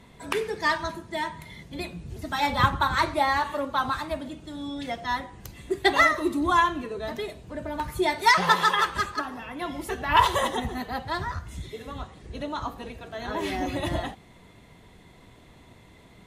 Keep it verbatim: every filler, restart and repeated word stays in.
Gitu kan maksudnya. Jadi supaya gampang aja perumpamaannya begitu ya kan. Gak ada tujuan gitu kan. Tapi udah pernah maksiat ya. Tanyaannya buset dah. Itu mah itu mah off the record aja. Oh, iya,